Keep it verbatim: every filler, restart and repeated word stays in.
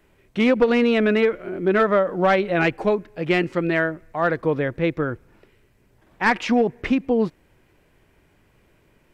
Guido Bellini and Minerva write, and I quote again from their article, their paper, actual people's